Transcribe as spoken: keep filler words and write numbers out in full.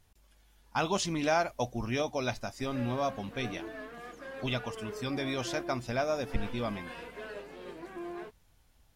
Algo similar ocurrió con la estación Nueva Pompeya, cuya construcción debió ser cancelada definitivamente.